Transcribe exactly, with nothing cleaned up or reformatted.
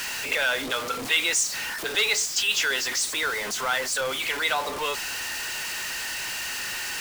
Because, you know, the biggest the biggest teacher is experience, right? So you can read all the books